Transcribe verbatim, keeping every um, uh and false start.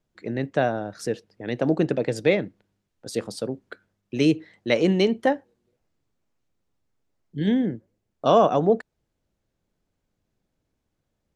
ان انت خسرت. يعني انت ممكن تبقى كسبان بس يخسروك. ليه؟ لان انت امم اه او ممكن